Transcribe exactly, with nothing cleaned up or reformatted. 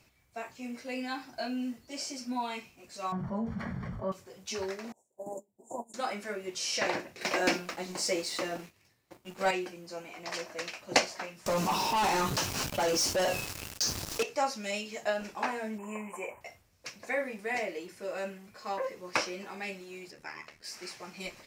vacuum cleaner. Um, this is my example of the Jules. Um, it's not in very good shape. Um, as you can see, it's um, engravings on it and everything because this came from a hire place. But it does me. Um, I only use it very rarely for um carpet washing. I mainly use a Vax. This one here.